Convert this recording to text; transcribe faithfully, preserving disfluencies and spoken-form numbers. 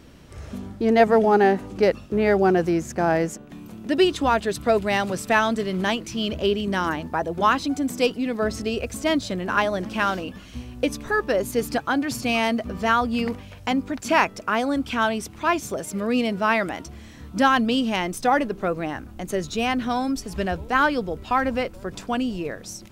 You never want to get near one of these guys. The Beach Watchers program was founded in nineteen eighty-nine by the Washington State University Extension in Island County. Its purpose is to understand, value, and protect Island County's priceless marine environment. Don Meehan started the program and says Jan Holmes has been a valuable part of it for twenty years.